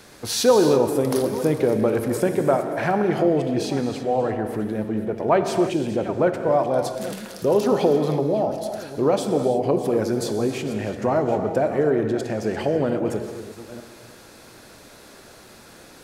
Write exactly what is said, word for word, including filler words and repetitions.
A silly little thing you wouldn't think of, but if you think about how many holes do you see in this wall right here, for example, you've got the light switches, you've got the electrical outlets, those are holes in the walls. The rest of the wall hopefully has insulation and has drywall, but that area just has a hole in it with a